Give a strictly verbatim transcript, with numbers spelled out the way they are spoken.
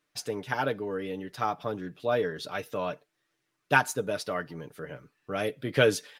category in your top one hundred players, I thought that's the best argument for him, right? Because